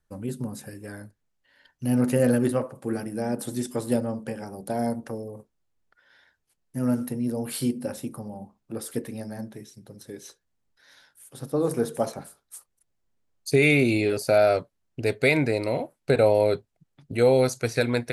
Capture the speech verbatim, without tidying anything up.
lo mismo, o sea, ya, ya no tiene la misma popularidad, sus discos ya no han pegado tanto, ya no han tenido un hit así como los que tenían antes, entonces, pues a todos les pasa. Sí, o sea, depende, ¿no? Pero yo especialmente